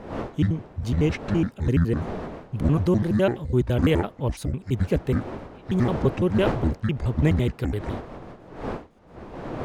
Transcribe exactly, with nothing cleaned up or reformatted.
ᱤᱧ G S T ᱟᱹᱨᱤ ᱨᱮ ᱵᱚᱱᱚᱫᱚᱞ ᱨᱮᱭᱟᱜ ᱦᱩᱭ ᱫᱟᱲᱮᱭᱟᱜ ᱚᱨᱥᱚᱝ ᱤᱫᱤ ᱠᱟᱛᱮ ᱤᱧᱟᱹᱜ ᱵᱚᱛᱚᱨ ᱨᱮᱭᱟᱜ ᱵᱟᱹᱲᱛᱤ ᱵᱷᱟᱵᱽᱱᱟᱧ ᱟᱹᱭᱠᱟᱹᱣ ᱮᱫᱟ ᱾